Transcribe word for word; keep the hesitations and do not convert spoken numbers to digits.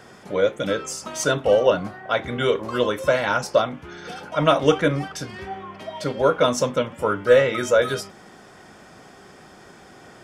with, and it's simple and I can do it really fast. I'm I'm not looking to to work on something for days. I just